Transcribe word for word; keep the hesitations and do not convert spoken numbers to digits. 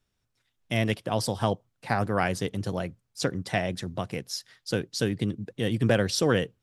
and it can also help categorize it into like certain tags or buckets. So so you can you can better sort it